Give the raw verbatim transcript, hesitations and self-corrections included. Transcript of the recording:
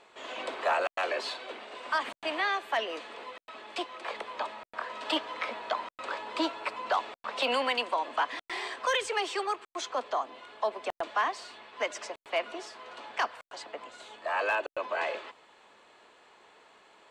Καλά λες. Αθηνά Αφαλίδου. Τικ-τοκ, τικ-τοκ, τικ-τοκ. Κινούμενη βόμβα. Κορίτσι με χιούμορ που σκοτώνει. Όπου και αν πας, δεν τις ξεφεύγεις, κάπου θα σε πετύχει. Καλά το πάει.